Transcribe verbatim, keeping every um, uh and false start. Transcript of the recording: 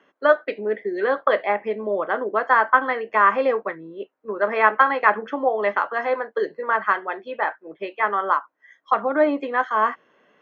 เลิกปิดมือถือเลิกเปิด Airplane Mode แล้วหนูก็จะตั้งนาฬิกาให้เร็วกว่านี้หนูจะพยายามตั้งนาฬิกาทุกชั่วโมงเลยค่ะเพื่อให้มันตื่นขึ้นมาทันวันที่แบบหนูเทคยานอนหลับขอโทษด้วยจริงๆนะคะ